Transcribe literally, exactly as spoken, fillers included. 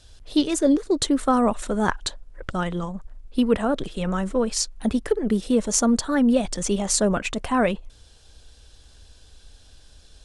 "He is a little too far off for that," replied Long. "He would hardly hear my voice, and he couldn't be here for some time yet as he has so much to carry."